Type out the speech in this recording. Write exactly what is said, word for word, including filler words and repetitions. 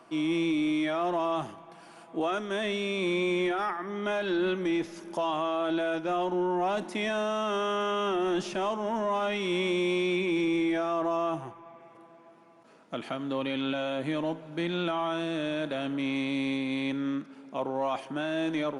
يره ومن يعمل مثقال ذرة شرا يره. الحمد لله رب العالمين الرحمن الرحيم